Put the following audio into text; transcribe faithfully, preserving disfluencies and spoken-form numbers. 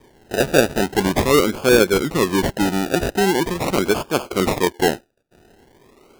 Opfer von Polizei und Feuerwehr Übergriff gegen entstehen interessante Stadtkonstrukte.